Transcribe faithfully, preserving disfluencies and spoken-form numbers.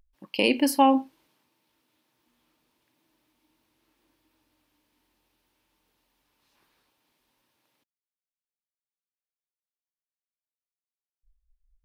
Ok, pessoal?